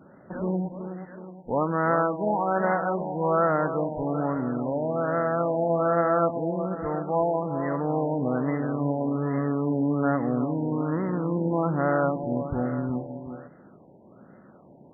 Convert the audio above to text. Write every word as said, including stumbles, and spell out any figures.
وما جعل أزواجكم اللائي تظاهرون منهن أمهاتكم